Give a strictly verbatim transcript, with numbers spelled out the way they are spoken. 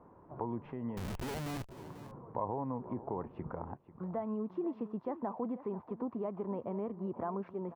получения диплома, погонов и кортика. В здании училища сейчас находится Институт ядерной энергии и промышленности.